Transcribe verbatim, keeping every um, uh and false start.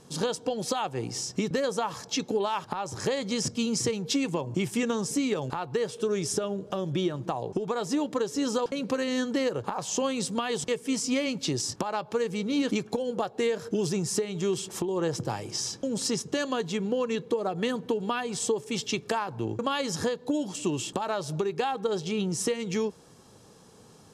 os responsáveis e desarticular as redes que incentivam e financiam a destruição ambiental. O Brasil precisa empreender ações mais eficientes para prevenir e combater os incêndios florestais. Um sistema de monitoramento mais sofisticado, mais recursos para as brigadas de incêndio